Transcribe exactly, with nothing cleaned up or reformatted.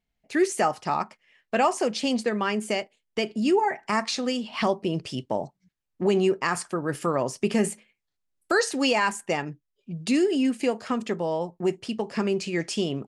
through self-talk, but also change their mindset that you are actually helping people when you ask for referrals. Because first we ask them, do you feel comfortable with people coming to your team?